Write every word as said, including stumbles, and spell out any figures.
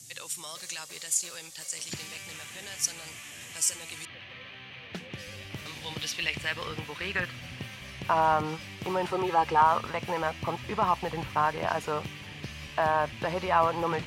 Mit auf morgen glaube ich, dass sie eben tatsächlich den Weg nicht mehr können, sondern dass sie eine gewisse, wo man das vielleicht selber irgendwo regelt. Ähm, ich meine, für mich war klar, wegnehmen kommt überhaupt nicht in Frage. Also äh, da hätte ich auch nochmal